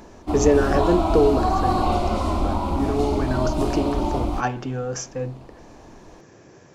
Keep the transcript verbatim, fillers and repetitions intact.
as in I haven't told my friend about it, but you know when I was looking for ideas then